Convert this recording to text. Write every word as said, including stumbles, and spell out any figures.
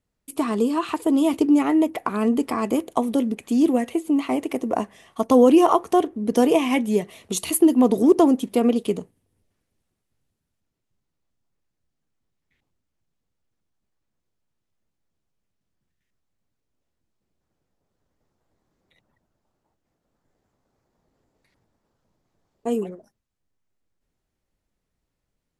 ركزتي عليها حاسه ان هي هتبني عنك عندك عادات افضل بكتير، وهتحسي ان حياتك هتبقى هتطوريها اكتر بطريقه هاديه، مش هتحسي انك مضغوطه وانتي بتعملي كده. ايوه.